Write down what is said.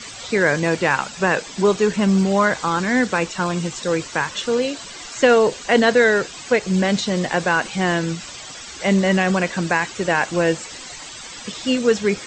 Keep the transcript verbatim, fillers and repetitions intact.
hero, no doubt, but we'll do him more honor by telling his story factually. So another quick mention about him, and then I want to come back to that, was he was referred